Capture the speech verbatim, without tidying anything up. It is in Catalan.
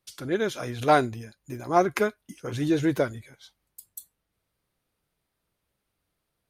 costaneres a Islàndia, Dinamarca i les Illes Britàniques.